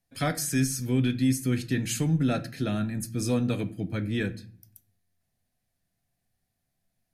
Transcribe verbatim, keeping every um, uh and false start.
Praxis wurde dies durch den Schumblat-Clan insbesondere propagiert.